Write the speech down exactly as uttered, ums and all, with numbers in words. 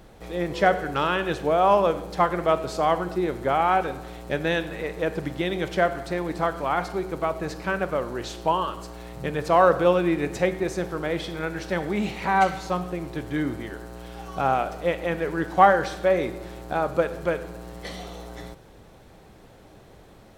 In chapter nine as well, of talking about the sovereignty of God. And, and then at the beginning of chapter ten, we talked last week about this kind of a response. And it's our ability to take this information and understand we have something to do here. Uh, and, and it requires faith. Uh, but but